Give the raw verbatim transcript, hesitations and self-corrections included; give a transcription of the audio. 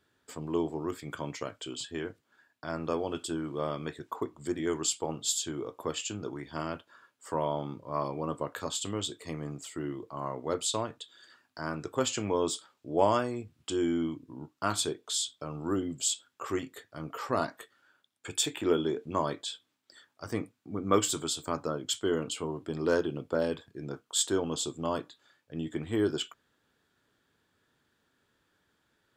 from Louisville Roofing Contractors here, and I wanted to uh, make a quick video response to a question that we had from uh, one of our customers that came in through our website. And the question was, why do attics and roofs creak and crack, particularly at night? I think most of us have had that experience where we've been led in a bed in the stillness of night and you can hear this